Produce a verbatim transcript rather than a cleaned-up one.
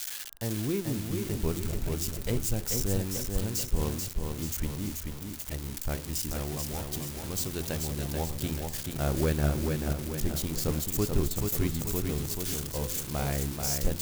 And we will be able to apply the exact same principle in three D. And in fact, this is how I'm working. Most of the time when I'm working, uh, when I'm when I'm taking some photos, some three D photos of my